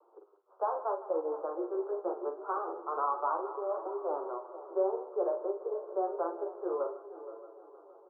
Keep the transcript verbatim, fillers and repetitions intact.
Start by saving thirty-three percent with Prime on all body care and candles. Then get a fifteen cent bunch of tulips.